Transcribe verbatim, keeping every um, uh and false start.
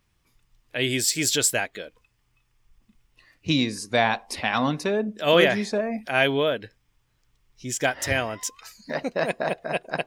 He's he's just that good. He's that talented? Oh, would yeah. you say? I would. He's got talent.